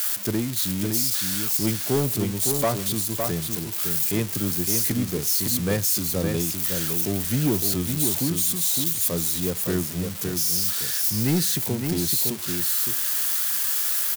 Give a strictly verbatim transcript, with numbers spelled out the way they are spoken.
Três dias, Três dias o encontro, o encontro nos pátios do templo, entre os escribas, os mestres da lei, ouvia os seus discursos e fazia perguntas. Neste contexto,